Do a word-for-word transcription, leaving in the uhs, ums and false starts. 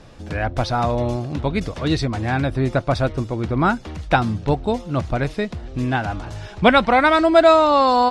Te has pasado un poquito. Oye, si mañana necesitas pasarte un poquito más, tampoco nos parece nada mal. Bueno, programa número